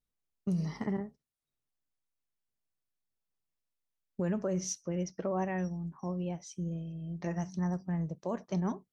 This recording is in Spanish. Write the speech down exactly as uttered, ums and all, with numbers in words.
Bueno, pues puedes probar algún hobby así de- relacionado con el deporte, ¿no?